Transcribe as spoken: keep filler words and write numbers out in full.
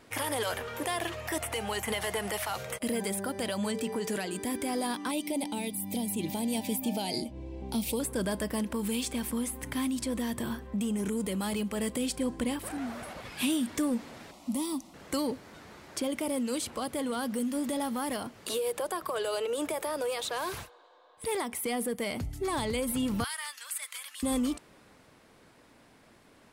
Cranelor, dar cât de mult ne vedem de fapt? Redescoperă multiculturalitatea la Icon Arts Transilvania Festival. A fost odată ca în povești, a fost ca niciodată. Din rude mari împărătește o prea frumoasă. Hei, tu! Da, tu! Cel care nu-și poate lua gândul de la vară. E tot acolo, în mintea ta, nu-i așa? Relaxează-te! La Alezi, vara nu se termină nici...